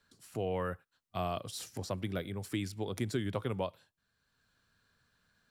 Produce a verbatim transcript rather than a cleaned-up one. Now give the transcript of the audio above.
for uh for something like, you know, Facebook. Again, so you're talking about